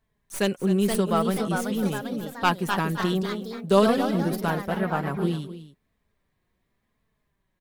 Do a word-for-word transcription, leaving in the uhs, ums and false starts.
سن انیس سو باون عیسوی میں پاکستان ٹیم دورہ ہندوستان پر روانہ ہوئی۔